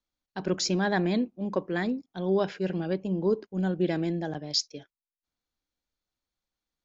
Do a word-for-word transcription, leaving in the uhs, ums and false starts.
Aproximadament un cop l'any algú afirma haver tingut un albirament de la bèstia.